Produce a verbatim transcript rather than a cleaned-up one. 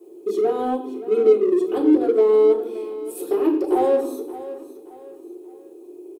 Ich war, wie nämlich andere war, fragt auch